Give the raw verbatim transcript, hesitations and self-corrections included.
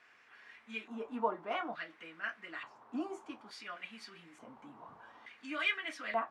Y, y, y volvemos al tema de las instituciones y sus incentivos. Y hoy en Venezuela